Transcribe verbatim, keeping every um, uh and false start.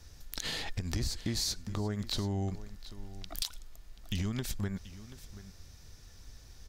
And this is going to unif when